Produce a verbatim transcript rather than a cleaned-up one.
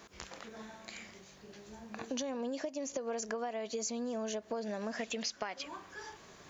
джой мы не хотим с тобой разговаривать извини уже поздно мы хотим спать